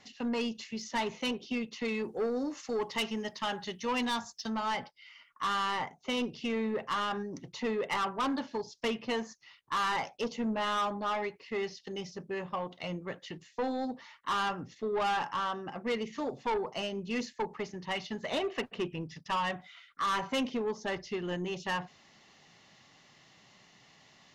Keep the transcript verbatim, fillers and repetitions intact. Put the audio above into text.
for me to say thank you to all for taking the time to join us tonight. Uh, thank you um, to our wonderful speakers, uh, Etu Mau, Nairi Kirst, Vanessa Burholt and Richard Fall, um, for um, really thoughtful and useful presentations and for keeping to time. Uh, thank you also to Lynetta